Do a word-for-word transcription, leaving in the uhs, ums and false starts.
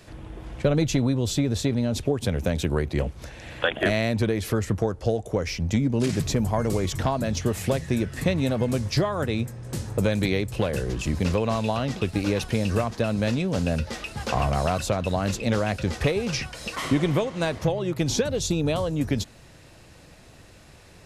John Amici, we will see you this evening on SportsCenter. Thanks a great deal. Thank you. And today's first report poll question. Do you believe that Tim Hardaway's comments reflect the opinion of a majority of N B A players? You can vote online. Click the E S P N drop-down menu, and then on our Outside the Lines interactive page, you can vote in that poll. You can send us email, and you can...